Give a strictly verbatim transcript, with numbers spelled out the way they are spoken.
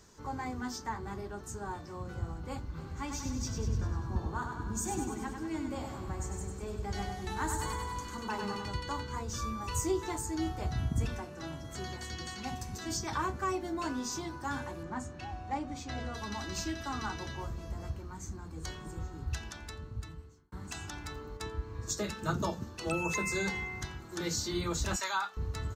行いましたナレロツアー同様で配信チケットの方はにせんごひゃくえんで販売させていただきます。販売元と配信はツイキャスにて、前回と同じツイキャスですね。そしてアーカイブもにしゅうかんあります。ライブ終了後もにしゅうかんはご購入いただけますので、ぜひぜひお願いします。そしてなんともう一つ嬉しいお知らせが